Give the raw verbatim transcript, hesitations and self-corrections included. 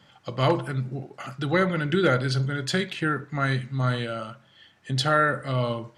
about. And the way I'm going to do that is I'm going to take here my my uh, entire uh,